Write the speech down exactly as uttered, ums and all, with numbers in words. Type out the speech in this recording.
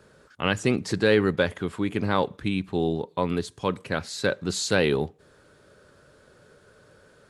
And I think today, Rebecca, if we can help people on this podcast set the sail,